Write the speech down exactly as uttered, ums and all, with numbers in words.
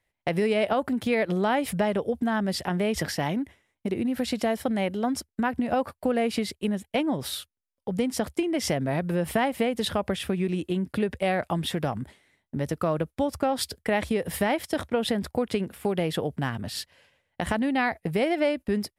En wil jij ook een keer live bij de opnames aanwezig zijn? De Universiteit van Nederland maakt nu ook colleges in het Engels. Op dinsdag tien december hebben we vijf wetenschappers voor jullie in Club Air Amsterdam. En met de code podcast krijg je vijftig procent korting voor deze opnames. En ga nu naar w w w punt